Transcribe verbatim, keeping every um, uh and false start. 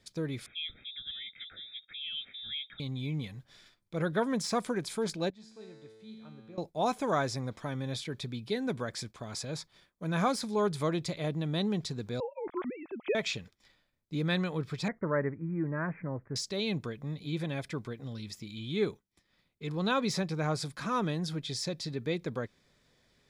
thirty in Union, but her government suffered its first legislative defeat on the bill authorizing the Prime Minister to begin the Brexit process when the House of Lords voted to add an amendment to the bill. Objection. The amendment would protect the right of E U nationals to stay in Britain even after Britain leaves the E U. It will now be sent to the House of Commons, which is set to debate the Brexit.